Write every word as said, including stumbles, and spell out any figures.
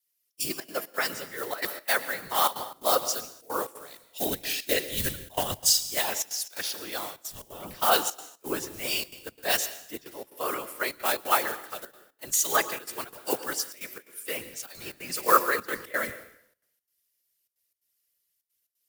Even the friends of your life. Every mom loves an Aura frame. Holy shit, even aunts. Yes, especially aunts. Because it was named the best digital photo frame by Wirecutter and selected as one of Oprah's favorite things. I mean, these Aura frames are guaranteed.